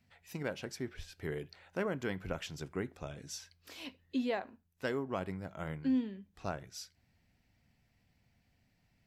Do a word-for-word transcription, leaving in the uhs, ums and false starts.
You think about Shakespeare's period, they weren't doing productions of Greek plays. Yeah. They were writing their own mm. plays.